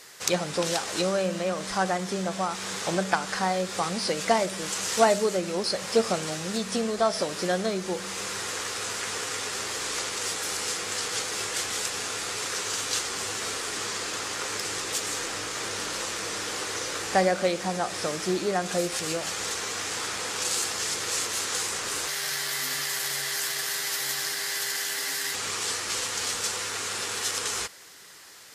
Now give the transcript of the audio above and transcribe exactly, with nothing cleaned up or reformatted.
也很重要，因为没有擦干净的话，我们打开防水盖子，外部的油水就很容易进入到手机的内部。大家可以看到，手机依然可以使用。